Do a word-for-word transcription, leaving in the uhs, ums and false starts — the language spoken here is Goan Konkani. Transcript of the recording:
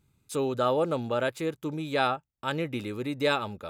चवदावो नंबराचेर तुमी या आनी डिलिव्हरी द्या आमकां.